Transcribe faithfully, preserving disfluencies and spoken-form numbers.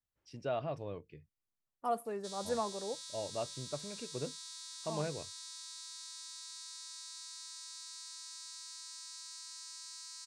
진짜 하나 더 넣어볼게. 알았어, 이제 어, 마지막으로. 어, 나 지금 딱 생각했거든? 한번 어. 해봐.